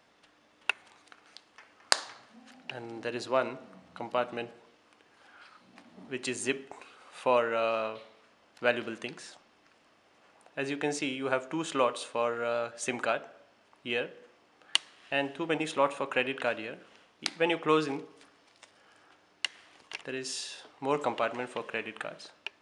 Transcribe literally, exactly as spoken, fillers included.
and there is one compartment which is zipped for uh, valuable things. As you can see, you have two slots for uh, SIM card here and too many slots for credit card here. When you close in, there is more compartment for credit cards.